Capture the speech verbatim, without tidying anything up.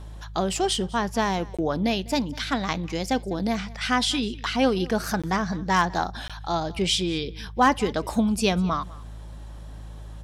呃，说实话，在国内，在你看来，你觉得在国内它是还有一个很大很大的呃，就是挖掘的空间吗？